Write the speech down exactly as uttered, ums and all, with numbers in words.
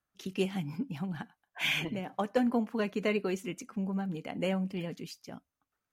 기괴한 영화. 네, 어떤 공포가 기다리고 있을지 궁금합니다. 내용 들려주시죠.